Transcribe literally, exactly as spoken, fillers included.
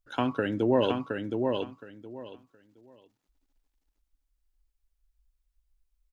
Conquering the world. Conquering the world. Conquering the world. Conquering the world.